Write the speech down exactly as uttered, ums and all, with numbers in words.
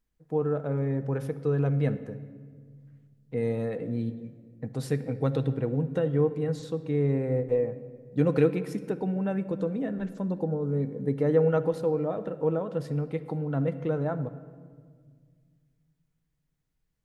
por, eh, por efecto del ambiente. Eh, y entonces, en cuanto a tu pregunta, yo pienso que eh, yo no creo que exista como una dicotomía en el fondo, como de, de que haya una cosa o la otra, o la otra, sino que es como una mezcla de ambas.